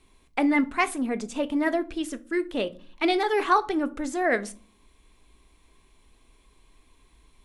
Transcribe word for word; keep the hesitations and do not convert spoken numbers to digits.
and then pressing her to take another piece of fruitcake and another helping of preserves.